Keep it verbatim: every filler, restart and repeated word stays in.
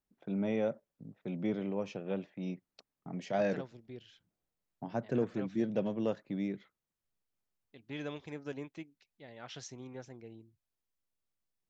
في المية في البير اللي هو شغال فيه. أنا مش حتى لو عارف. في البير. وحتى يعني لو في حتى لو في البير ده البير، مبلغ كبير. البير ده ممكن يفضل ينتج يعني عشر سنين مثلا جايين.